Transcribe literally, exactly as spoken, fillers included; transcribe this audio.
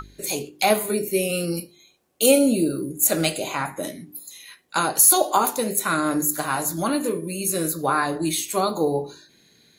take everything in you to make it happen. Uh, so oftentimes, guys, one of the reasons why we struggle